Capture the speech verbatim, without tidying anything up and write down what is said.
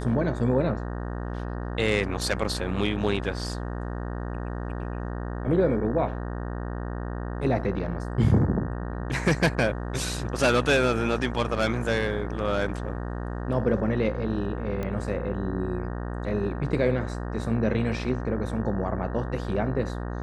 Son buenas, son muy buenas. Eh, no sé, pero se ven muy bonitas. A mí lo que me preocupa es la estética más. O sea, no te, no, no te importa realmente lo de adentro. No, pero ponele el, eh, no sé, el, el... Viste que hay unas que son de Rhino Shield, creo que son como armatostes gigantes.